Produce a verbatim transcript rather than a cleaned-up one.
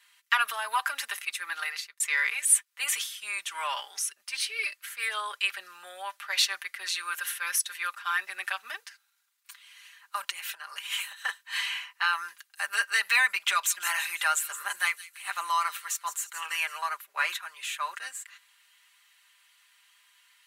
Annabelle, welcome to the Future Women Leadership Series. These are huge roles. Did you feel even more pressure because you were the first of your kind in the government? Oh, definitely. um, they're very big jobs no matter who does them, and they have a lot of responsibility and a lot of weight on your shoulders.